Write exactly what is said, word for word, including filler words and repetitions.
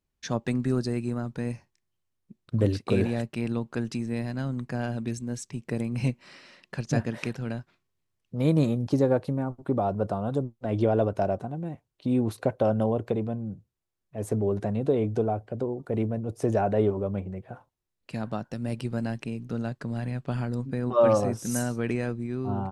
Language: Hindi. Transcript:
शॉपिंग भी हो जाएगी वहाँ पे। कुछ बिल्कुल। एरिया के लोकल चीज़ें हैं ना, उनका बिजनेस ठीक करेंगे खर्चा करके थोड़ा। नहीं नहीं, इनकी जगह की मैं आपकी बात बताऊँ ना, जो मैगी वाला बता रहा था ना मैं, कि उसका टर्नओवर करीबन, ऐसे बोलता नहीं तो एक दो लाख का तो करीबन उससे ज्यादा ही होगा महीने का। क्या बात है, मैगी बना के एक दो लाख कमा रहे हैं पहाड़ों पे, ऊपर से बस। इतना बढ़िया व्यू। हाँ,